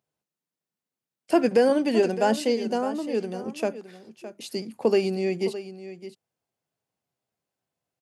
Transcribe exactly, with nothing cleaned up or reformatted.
Tabii ben onu biliyorum. Ben şeyden anlamıyordum yani uçak işte kolay iniyor geç.